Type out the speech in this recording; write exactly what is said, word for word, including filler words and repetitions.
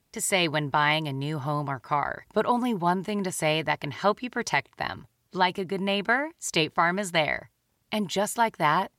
to say when buying a new home or car, but only one thing to say that can help you protect them. Like a good neighbor, State Farm is there. And just like that,